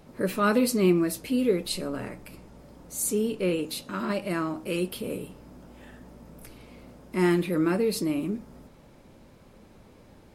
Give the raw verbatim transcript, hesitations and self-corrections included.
Her father's name was Peter Chilak, C H I L A K. And her mother's name